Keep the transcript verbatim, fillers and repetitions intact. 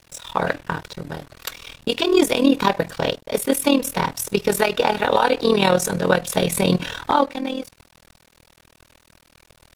It's hard after, but you can use any type of clay. It's the same steps, because I get a lot of emails on the website saying, oh, can I use